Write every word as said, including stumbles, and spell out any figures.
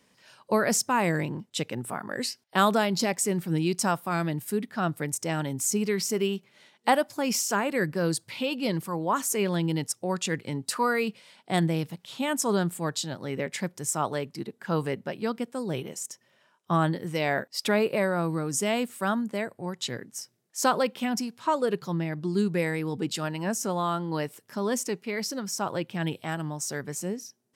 or aspiring chicken farmers. Aldine checks in from the Utah Farm and Food Conference down in Cedar City. At a Place Cider goes pagan for wassailing in its orchard in Torrey, and they've canceled, unfortunately, their trip to Salt Lake due to COVID, but you'll get the latest on their Stray Arrow Rosé from their orchards. Salt Lake County Political Mayor Blueberry will be joining us, along with Callista Pearson of Salt Lake County Animal Services.